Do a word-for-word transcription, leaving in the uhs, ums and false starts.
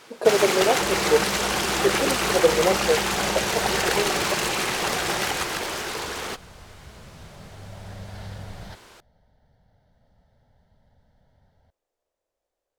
Es que no terminaste, pues. Es que no terminaste.